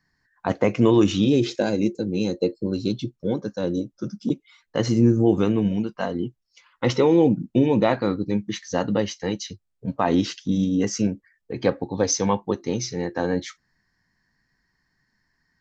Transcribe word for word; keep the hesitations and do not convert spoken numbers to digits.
A tecnologia está ali também, a tecnologia de ponta está ali, tudo que está se desenvolvendo no mundo está ali. Mas tem um, lu- um lugar, cara, que eu tenho pesquisado bastante, um país que, assim, daqui a pouco vai ser uma potência, né? Tá na